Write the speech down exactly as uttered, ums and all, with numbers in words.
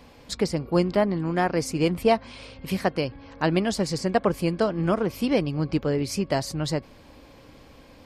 que se encuentran en una residencia y fíjate, al menos el sesenta por ciento no recibe ningún tipo de visitas. No sé